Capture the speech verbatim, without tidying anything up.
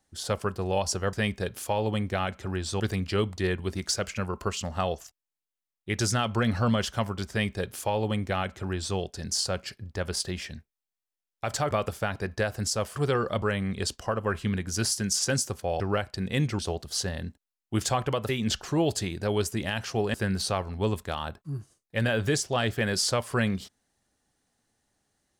who suffered the loss of everything that following God could result in, everything Job did with the exception of her personal health. It does not bring her much comfort to think that following God could result in such devastation. I've talked about the fact that death and suffering with our upbringing is part of our human existence since the fall, direct and indirect result of sin. We've talked about Satan's cruelty that was the actual within the sovereign will of God, mm. and that this life and its suffering